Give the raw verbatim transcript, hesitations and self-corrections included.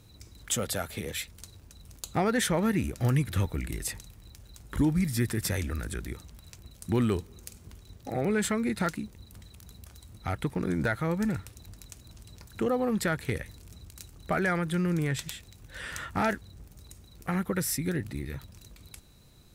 চ চা খেয়ে আসি। আমাদের সবারই অনেক ধকল গিয়েছে। প্রবীর যেতে চাইল না, যদিও বলল অমলের সঙ্গেই থাকি, আর তো কোনোদিন দেখা হবে না, তোরা বরং চা খেয়ে আয়, পারলে আমার জন্য নিয়ে আসিস, আর আমার কটা সিগারেট দিয়ে যা।